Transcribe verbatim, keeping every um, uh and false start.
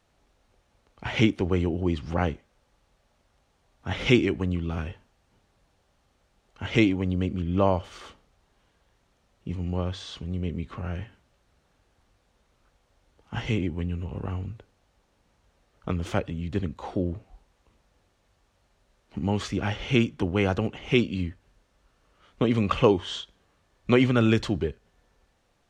I hate the way you're always right. I hate it when you lie. I hate it when you make me laugh. Even worse, when you make me cry. I hate it when you're not around. And the fact that you didn't call. But mostly, I hate the way I don't hate you. Not even close. Not even a little bit.